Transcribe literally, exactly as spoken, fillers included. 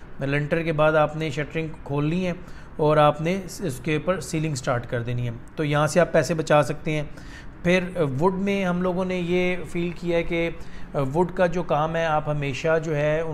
Lintel के बाद आपने शटरिंग खोलनी है और आपने इसके ऊपर सीलिंग स्टार्ट कर देनी है, तो यहाँ से आप पैसे बचा सकते हैं। फिर वुड में हम लोगों ने ये फील किया है कि वुड का जो काम है आप हमेशा जो है